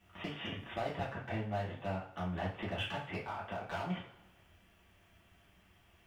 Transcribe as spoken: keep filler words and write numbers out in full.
sich zweiter Kapellmeister am Leipziger Stadttheater gar nicht